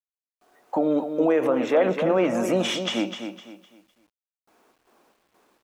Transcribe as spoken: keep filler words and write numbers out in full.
com um evangelho que não existe.